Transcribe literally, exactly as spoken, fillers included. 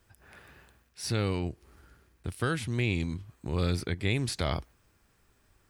So the first meme was a GameStop